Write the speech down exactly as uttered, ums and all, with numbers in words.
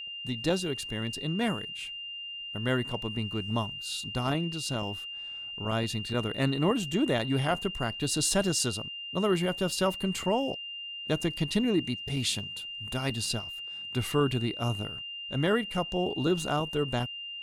the desert experience in marriage. A married couple being good monks, dying to self, rising together. And in order to do that, you have to practice asceticism. In other words, you have to have self-control. You have to continually be patient, die to self, defer to the other. A married couple lives out their baptism